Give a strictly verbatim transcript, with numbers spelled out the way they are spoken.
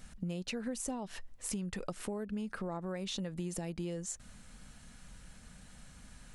Nature herself seemed to afford me corroboration of these ideas.